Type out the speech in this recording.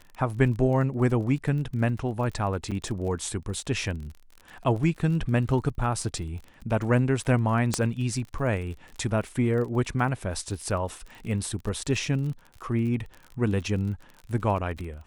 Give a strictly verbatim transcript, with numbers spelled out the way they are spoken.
have been born with a weakened mental vitality towards superstition, a weakened mental capacity that renders their minds an easy prey to that fear which manifests itself in superstition, creed, religion, the God idea.